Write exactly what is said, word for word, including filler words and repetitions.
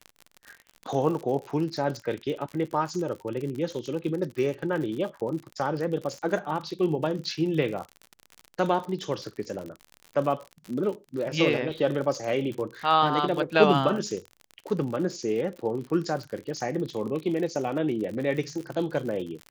Phone को full charge करके अपने पास में रखो, लेकिन ये सोच लो कि मैंने देखना नहीं है, फ़ोन चार्ज है मेरे पास। अगर आपसे कोई मोबाइल छीन लेगा, तब आप नहीं छोड़ सकते चलाना। तब आप मतलब ऐसा हो ये जाएगा है। कि यार मेरे पास है ही नहीं फ़ोन। हाँ, हाँ, हाँ, लेकिन अगर मतलब खुद मन हाँ। से खुद मन से फ़ोन फुल चार्ज करके साइड में छोड़ दो कि मैंने चलाना नहीं है, मैंने एडिक्शन खत्म करना है ये।